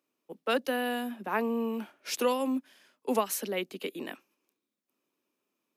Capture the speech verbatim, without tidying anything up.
Böden, Wände, Strom und Wasserleitungen rein.